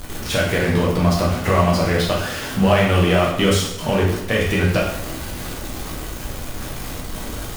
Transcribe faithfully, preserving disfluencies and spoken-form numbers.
Jack Kerrin tuottamasta draamasarjasta Vinyl, ja jos olit ehtinyt